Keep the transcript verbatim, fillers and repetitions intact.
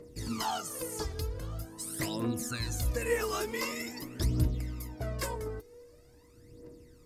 Нас солнце стрелами.